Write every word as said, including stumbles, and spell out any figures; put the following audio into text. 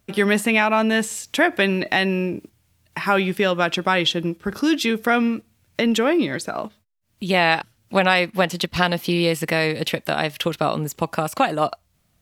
you're missing out on this trip, and, and how you feel about your body shouldn't preclude you from enjoying yourself. Yeah. When I went to Japan a few years ago, a trip that I've talked about on this podcast quite a lot,